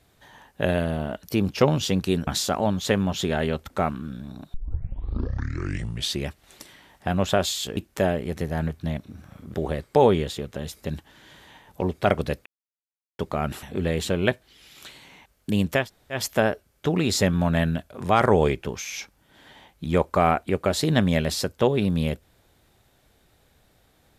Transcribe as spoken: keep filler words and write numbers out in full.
Tim Jonesinkin kanssa on semmoisia, jotka ihmisiä. Hän osasi pitää, jätetään nyt ne puheet pois, joita ei sitten ollut tarkoitettukaan yleisölle. Niin tästä tuli semmoinen varoitus, joka, joka siinä mielessä toimi,